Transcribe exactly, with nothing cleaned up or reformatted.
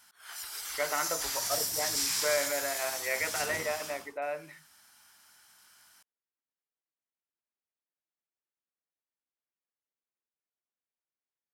جت عندك وفقرت يعني، مش فاهم انا يعني، يا جت عليا انا يا جدعان.